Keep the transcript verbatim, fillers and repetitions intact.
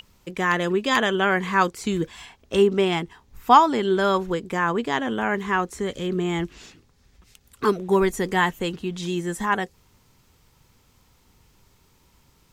God, and we got to learn how to, amen, fall in love with God. We got to learn how to, amen, um, glory to God, thank you, Jesus, how to